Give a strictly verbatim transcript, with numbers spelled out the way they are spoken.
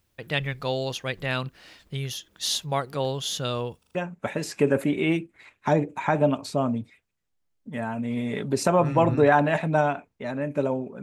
write down your goals, write down, they use SMART goals. So بحس كده في ايه حاجة حاجة نقصاني، يعني بسبب برضه، mhm. يعني احنا يعني انت لو